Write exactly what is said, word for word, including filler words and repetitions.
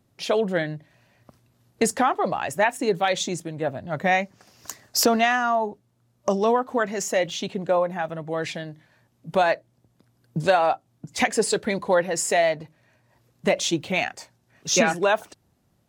children is compromised. That's the advice she's been given, okay? So now a lower court has said she can go and have an abortion, but the Texas Supreme Court has said that she can't. She's yeah. left